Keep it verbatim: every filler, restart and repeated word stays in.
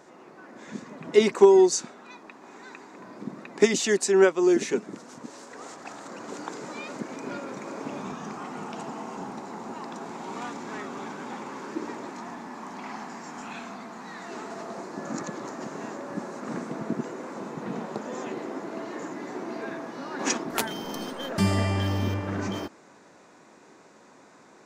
equals pea shooting revolution.